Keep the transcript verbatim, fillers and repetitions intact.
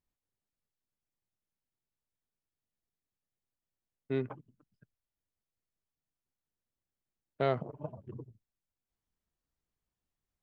مم. اه.